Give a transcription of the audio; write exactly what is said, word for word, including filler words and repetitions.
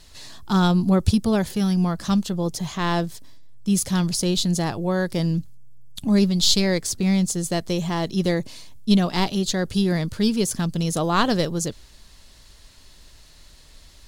um, where people are feeling more comfortable to have these conversations at work and or even share experiences that they had either, you know, at H R P or in previous companies. A lot of it was at